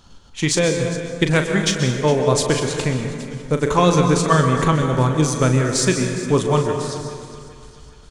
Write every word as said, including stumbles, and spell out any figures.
She said, "It hath reached me, O auspicious king, that the cause of this army coming upon Isbanir city was wondrous.